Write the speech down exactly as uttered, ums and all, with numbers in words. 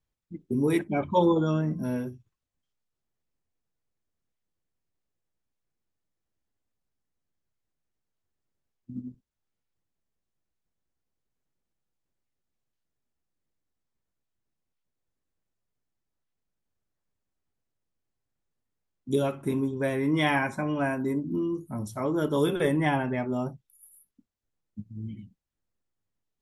Chỉ mua ít cá khô thôi. Ờ. Được thì mình về đến nhà xong là đến khoảng sáu giờ tối về đến nhà là đẹp rồi.